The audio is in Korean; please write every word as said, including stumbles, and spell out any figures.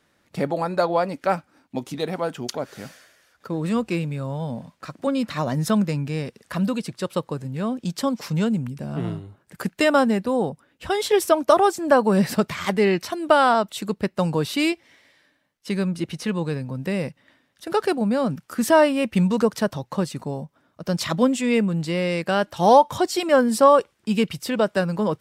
개봉한다고 하니까 뭐 기대를 해봐도 좋을 것 같아요. 그 오징어 게임이요. 각본이 다 완성된 게 감독이 직접 썼거든요. 이천구 년입니다. 음. 그때만 해도 현실성 떨어진다고 해서 다들 찬밥 취급했던 것이 지금 이제 빛을 보게 된 건데 생각해보면 그 사이에 빈부격차 더 커지고 어떤 자본주의의 문제가 더 커지면서 이게 빛을 봤다는 건